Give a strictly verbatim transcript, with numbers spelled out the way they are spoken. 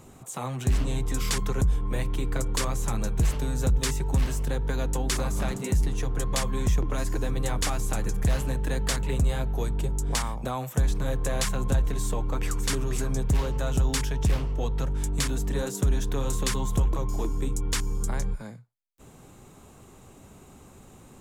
Сам в жизни эти шутеры мягкие как круассаны. Достаю за две секунды стрэп, я готов к засаде. Если чё, прибавлю еще прайс, когда меня посадят. Грязный трек, как линия койки. Даун фреш, но это я создатель сока. Слежу за метлой даже лучше, чем Поттер. Индустрия, сори, что я создал столько копий. Ай-ай.